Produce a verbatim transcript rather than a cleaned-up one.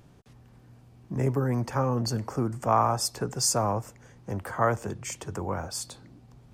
Neighbouring towns include Vas to the south and Carthage to the west.